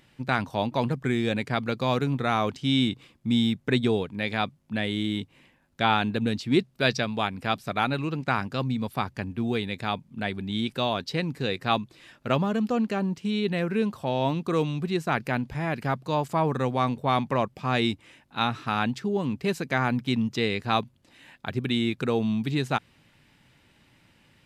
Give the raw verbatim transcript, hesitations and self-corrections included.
ต่างๆของกองทัพเรือนะครับแล้วก็เรื่องราวที่มีประโยชน์นะครับในการดำเนินชีวิตประจำวันครับสาระน่ารู้ต่างๆก็มีมาฝากกันด้วยนะครับในวันนี้ก็เช่นเคยครับเรามาเริ่มต้นกันที่ในเรื่องของกรมวิทยาศาสตร์การแพทย์ครับก็เฝ้าระวังความปลอดภัยอาหารช่วงเทศกาลกินเจครับอธิบดีกรมวิทยาศาสตร์